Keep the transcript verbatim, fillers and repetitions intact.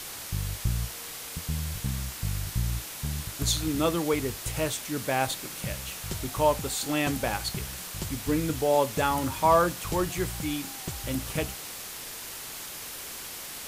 This is another way to test your basket catch. We call it the slam basket. You bring the ball down hard towards your feet and catch